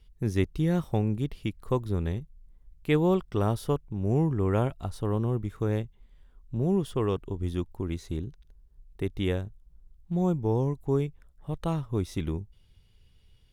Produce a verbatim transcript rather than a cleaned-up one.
যেতিয়া সংগীত শিক্ষকজনে কেৱল ক্লাছত মোৰ ল'ৰাৰ আচৰণৰ বিষয়ে মোৰ ওচৰত অভিযোগ কৰিছিল তেতিয়া মই বৰকৈ হতাশ হৈছিলোঁ।